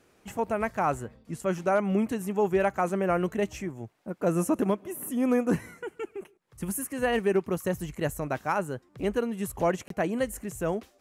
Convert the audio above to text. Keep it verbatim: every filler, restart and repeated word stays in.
de faltar na casa. Isso vai ajudar muito a desenvolver a casa melhor no criativo. A casa só tem uma piscina ainda. Se vocês quiserem ver o processo de criação da casa, entra no Discord que tá aí na descrição